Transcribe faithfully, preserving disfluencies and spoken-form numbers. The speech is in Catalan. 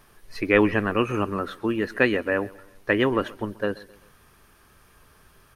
Sigueu generosos amb les fulles que lleveu, talleu les puntes.